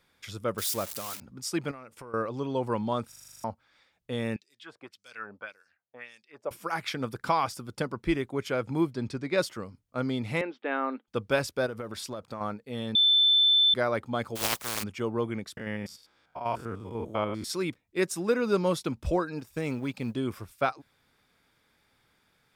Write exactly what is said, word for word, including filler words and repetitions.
I've ever slept on. I've been sleeping on it for a little over a month now, and it just gets better and better. And it's a fraction of the cost of a Tempur-Pedic, which I've moved into the guest room. I mean, hands down, the best bed I've ever slept on. And a guy like Michael Walker on the Joe Rogan Experience author of While We Sleep, it's literally the most important thing we can do for fat